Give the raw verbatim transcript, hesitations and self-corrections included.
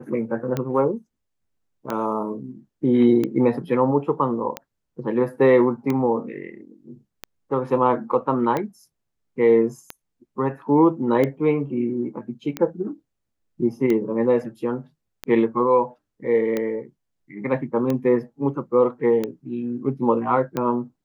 me encantan esos juegos. Uh, y, y me decepcionó mucho cuando salió este último, de, creo que se llama Gotham Knights, que es Red Hood, Nightwing y Batichica, ¿no? Y sí, tremenda decepción, que el juego eh, gráficamente es mucho peor que el último de Arkham,